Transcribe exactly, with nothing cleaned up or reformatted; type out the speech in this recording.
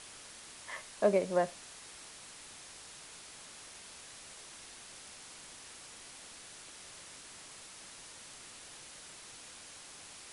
Ok, vas.